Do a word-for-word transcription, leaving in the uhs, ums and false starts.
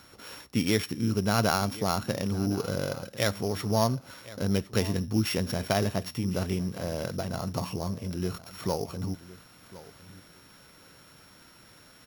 die eerste uren na de aanslagen en hoe uh, Air Force One uh, met president Bush en zijn veiligheidsteam daarin uh, bijna een dag lang in de lucht vloog. En hoe